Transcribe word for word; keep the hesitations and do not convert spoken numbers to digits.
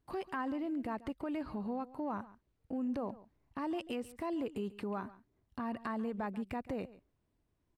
ᱠᱷᱚᱡ ᱟᱞᱮᱨᱮᱱ ᱜᱟᱛᱮ ᱠᱚᱞᱮ ᱦᱚᱦᱚ ᱟᱠᱚᱣᱟ ᱩᱱᱫᱚ ᱟᱞᱮ ᱮᱥᱠᱟᱨ ᱞᱮ ᱟᱹᱭᱠᱟᱹᱣᱟ ᱟᱨ ᱟᱞᱮ ᱵᱟᱹᱜᱤ ᱠᱟᱛᱮ